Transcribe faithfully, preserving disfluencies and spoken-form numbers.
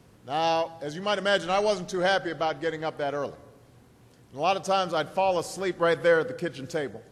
Now, as you might imagine, I wasn't too happy about getting up that early. A lot of times I'd fall asleep right there at the kitchen table.